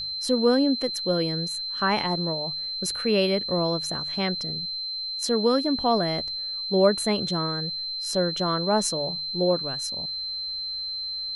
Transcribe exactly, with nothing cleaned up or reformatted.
Sir William Fitzwilliams, High Admiral, was created Earl of Southampton. Sir William Paulet, Lord Saint John, Sir John Russell, Lord Russell.